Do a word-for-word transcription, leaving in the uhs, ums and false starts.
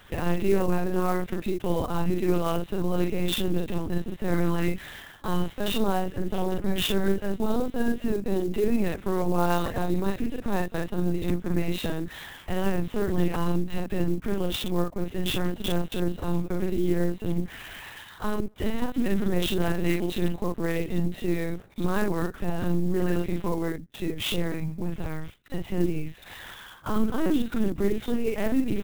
I do a webinar for people uh, who do a lot of civil litigation but don't necessarily uh, specialize in settlement brochures, as well as those who have been doing it for a while. Uh, you might be surprised by some of the information, and I have certainly um, have been privileged to work with insurance adjusters um, over the years, and um, to have some information that I've been able to incorporate into my work that I'm really looking forward to sharing with our attendees. Um, I'm just going to briefly, as